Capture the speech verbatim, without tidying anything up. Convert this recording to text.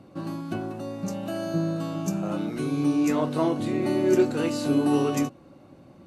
Ami, entends-tu le cri sourd du